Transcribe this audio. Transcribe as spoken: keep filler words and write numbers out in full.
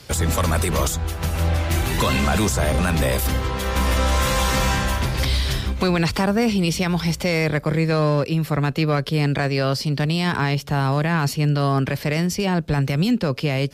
Los informativos con Marusa Hernández. Muy buenas tardes. Iniciamos este recorrido informativo aquí en Radio Sintonía a esta hora, haciendo referencia al planteamiento que ha hecho